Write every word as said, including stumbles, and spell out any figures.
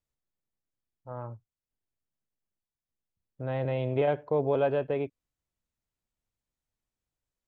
हाँ। नहीं नहीं, इंडिया को बोला जाता है कि